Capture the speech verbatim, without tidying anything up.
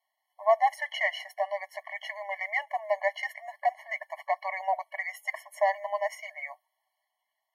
Вода все чаще становится ключевым элементом многочисленных конфликтов, которые могут привести к социальному насилию.